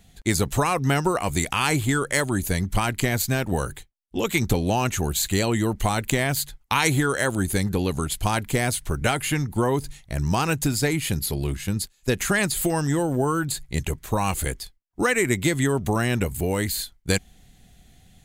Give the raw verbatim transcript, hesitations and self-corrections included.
is a proud member of the I Hear Everything Podcast Network. Looking to launch or scale your podcast? I Hear Everything delivers podcast production, growth, and monetization solutions that transform your words into profit. Ready to give your brand a voice? Then